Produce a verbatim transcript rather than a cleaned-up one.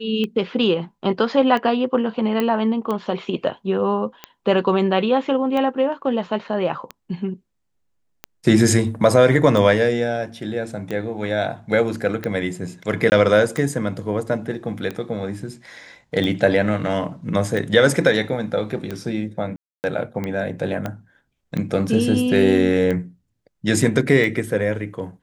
y se fríe. Entonces la calle por lo general la venden con salsita. Yo te recomendaría si algún día la pruebas con la salsa de ajo. Sí, sí, sí. Vas a ver que cuando vaya ahí a Chile, a Santiago, voy a, voy a buscar lo que me dices. Porque la verdad es que se me antojó bastante el completo, como dices. El italiano no, no sé. Ya ves que te había comentado que pues, yo soy fan de la comida italiana. Entonces, Sí, este, yo siento que, que estaría rico.